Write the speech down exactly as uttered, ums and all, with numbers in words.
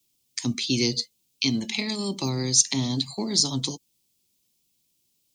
competed in the parallel bars and horizontal